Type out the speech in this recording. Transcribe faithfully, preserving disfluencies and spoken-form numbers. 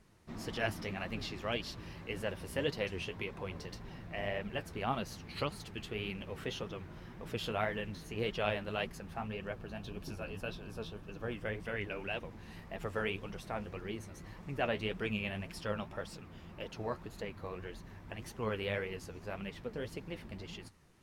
suggesting, and I think she's right, is that a facilitator should be appointed. Um, let's be honest, trust between officialdom, Official Ireland, C H I and the likes, and family and representatives is, is, is, is, is a very, very, very low level uh, for very understandable reasons. I think that idea of bringing in an external person uh, to work with stakeholders and explore the areas of examination, but there are significant issues.